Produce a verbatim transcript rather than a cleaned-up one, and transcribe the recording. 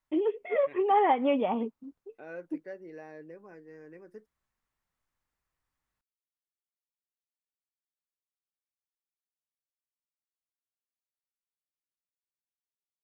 Nó là như vậy. Ờ, thực ra thì là nếu mà nếu mà thích